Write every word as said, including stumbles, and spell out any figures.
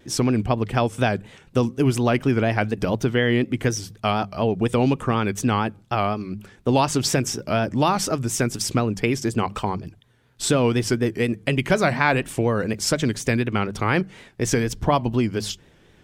someone in public health that the, it was likely that I had the Delta variant because uh, oh, with Omicron, it's not um, the loss of sense, uh, loss of the sense of smell and taste is not common. So they said that, and, and because I had it for an, such an extended amount of time, they said it's probably this